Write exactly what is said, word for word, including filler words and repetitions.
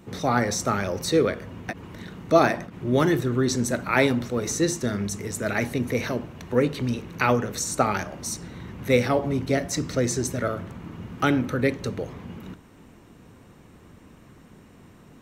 apply a style to it. But one of the reasons that I employ systems is that I think they help break me out of styles. They help me get to places that are unpredictable.